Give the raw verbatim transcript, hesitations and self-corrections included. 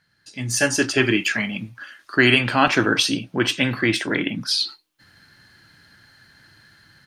in sensitivity training, creating controversy, which increased ratings.